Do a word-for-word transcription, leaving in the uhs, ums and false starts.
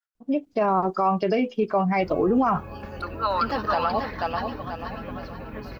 Tốt nhất cho con cho tới khi con hai tuổi đúng không? Đúng rồi. Entar Talo, talo, talo.